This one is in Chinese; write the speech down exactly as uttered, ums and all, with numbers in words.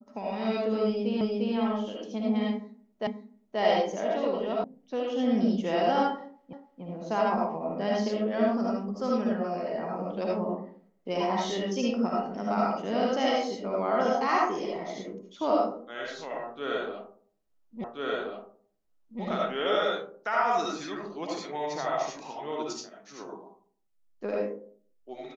朋友就一定一定要是天天在一起，而且我觉得就是你觉得你们算好朋友，但其实别人可能不这么认为，然后最后对还是尽可能的吧。我觉得在一起的玩的搭子也还是不错的。没错儿，对的，对的。我感嗯，觉搭子其实很多情况下是朋友的前置嘛。对。我们